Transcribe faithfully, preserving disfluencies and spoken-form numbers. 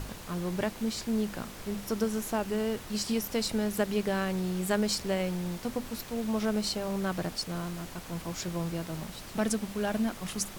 albo brak myślnika. Więc co do zasady, jeśli jesteśmy zabiegani, zamyśleni, to po prostu możemy się nabrać na, na taką fałszywą wiadomość. Bardzo popularne oszustwo